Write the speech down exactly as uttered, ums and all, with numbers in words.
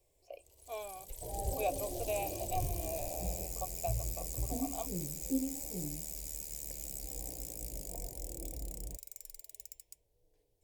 sig. Mm. Och jag tror också det är en, en konsekvens också av corona. Mm.